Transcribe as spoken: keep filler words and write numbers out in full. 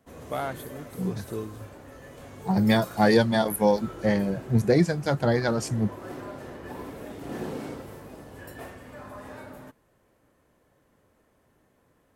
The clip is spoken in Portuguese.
Baixa, muito gostoso. A minha, aí a minha avó, é, uns dez anos atrás, ela se mudou.